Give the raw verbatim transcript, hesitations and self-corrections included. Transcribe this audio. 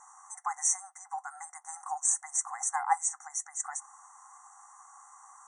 Made by the same people that made a game called Space Quest. Now, I used to play Space Quest.